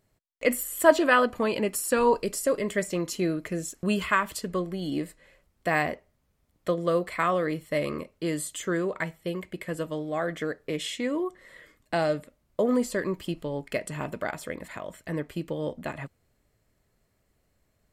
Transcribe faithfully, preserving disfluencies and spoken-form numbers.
It's such a valid point, and it's so it's so interesting too, because we have to believe that the low calorie thing is true, I think, because of a larger issue of only certain people get to have the brass ring of health, and they're people that have